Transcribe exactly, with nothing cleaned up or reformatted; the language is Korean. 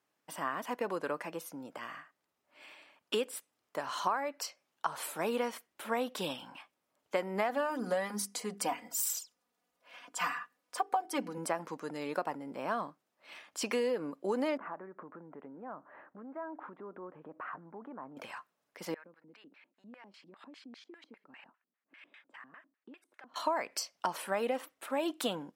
자, 살펴보도록 하겠습니다. It's the heart afraid of breaking that never learns to dance. 자, 첫 번째 문장 부분을 읽어봤는데요. 지금 오늘 다룰 부분들은요, 문장 구조도 되게 반복이 많이 돼요. 그래서 여러분들이 이해하시기 훨씬 쉬우실 거예요. 자, it's the heart afraid of breaking